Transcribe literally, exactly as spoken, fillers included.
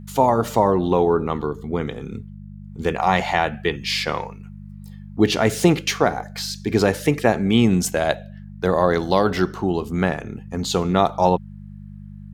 far, far lower number of women than I had been shown, which I think tracks, because I think that means that there are a larger pool of men, and so not all of